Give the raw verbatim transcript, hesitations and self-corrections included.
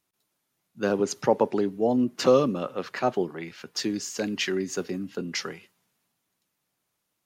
There was probably one "termer" of cavalry for two centuries of infantry.